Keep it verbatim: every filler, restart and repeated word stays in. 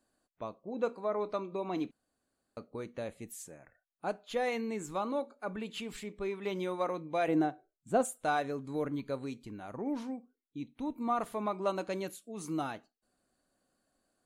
покуда к воротам дома не какой-то офицер. Отчаянный звонок, обличивший появление у ворот барина, заставил дворника выйти наружу, и тут Марфа могла наконец узнать,